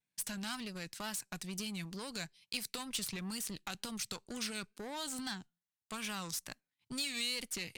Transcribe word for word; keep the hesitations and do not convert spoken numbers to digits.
останавливает вас от ведения блога, и в том числе мысль о том, что уже поздно, пожалуйста, не верьте